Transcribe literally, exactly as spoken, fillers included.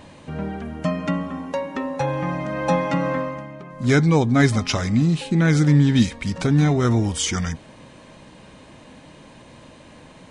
Jedno od najznačajnijih i najzanimljivijih pitanja u evolucionoj